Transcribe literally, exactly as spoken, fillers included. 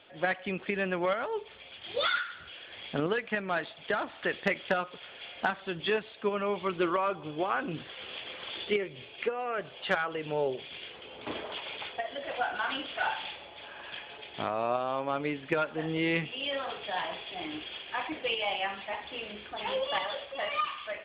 vacuum cleaner in the world? Yeah! And look how much dust it picked up after just going over the rug once. Dear God, Charlie Mole. But look at what Mummy's got. Oh, Mummy's got the new... Real Dyson. I could be a um, vacuum cleaner sales person.